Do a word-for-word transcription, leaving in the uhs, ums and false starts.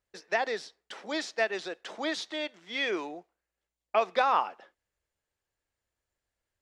that is twist. That is a twisted view of God.